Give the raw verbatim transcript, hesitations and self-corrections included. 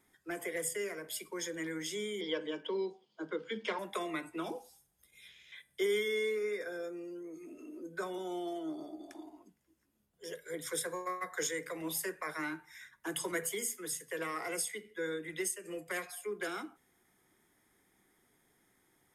m'intéresser à la psychogénéalogie il y a bientôt un peu plus de quarante ans maintenant. Et euh, dans... il faut savoir que j'ai commencé par un, un traumatisme. C'était la, à la suite de, du décès de mon père soudain.